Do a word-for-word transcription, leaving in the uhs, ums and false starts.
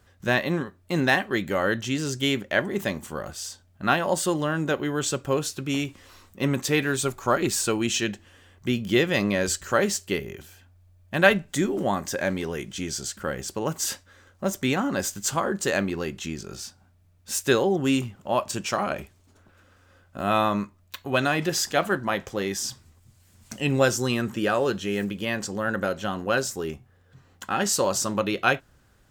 that in in that regard, Jesus gave everything for us. And I also learned that we were supposed to be imitators of Christ, so we should be giving as Christ gave. And I do want to emulate Jesus Christ, but let's let's be honest, it's hard to emulate Jesus. Still, we ought to try. Um, when I discovered my place in Wesleyan theology and began to learn about John Wesley, I saw somebody I